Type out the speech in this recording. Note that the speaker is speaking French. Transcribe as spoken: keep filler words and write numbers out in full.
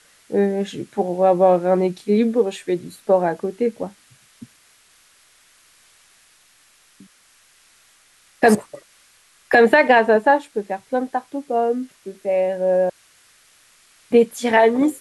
Heu, je pour avoir un équilibre, je fais du sport à côté, quoi. Comme comme ça, grâce à ça, je peux faire plein de tartes aux pommes, je peux faire, heu, des tiramisu.